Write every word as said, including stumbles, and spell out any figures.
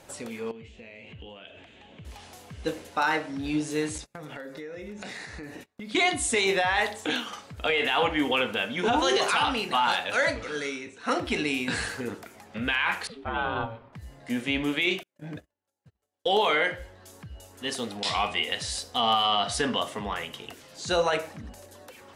See what you always say. What? The five muses from Hercules? You can't say that! Okay, that would be one of them. You have Ooh, like a top I mean, five. Hercules. Hercules. Max uh, Goofy movie. Or, this one's more obvious, uh, Simba from Lion King. So like,